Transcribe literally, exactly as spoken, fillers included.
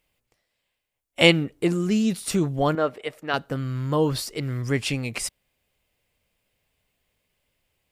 And it leads to one of, if not the most enriching experience